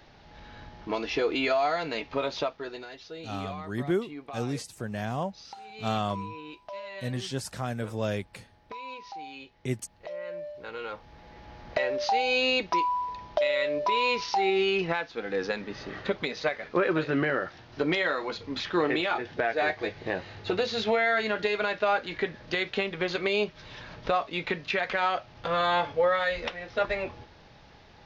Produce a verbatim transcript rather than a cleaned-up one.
I'm on the show E R, and they put us up really nicely. Um, E R reboot, at least for now. Um, and it's just kind of like... B, C, it's... N, no, no, no. N, C, B... N B C, that's what it is, N B C. Took me a second. Well, it was the mirror. The mirror was screwing it, me up. Exactly. Yeah. So this is where, you know, Dave and I thought you could, Dave came to visit me, thought you could check out uh, where I, I mean, it's nothing